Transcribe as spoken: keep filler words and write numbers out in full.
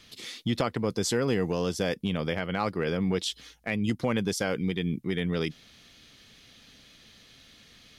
You talked about this earlier, Will, is that, you know, they have an algorithm, which, and you pointed this out and we didn't, we didn't really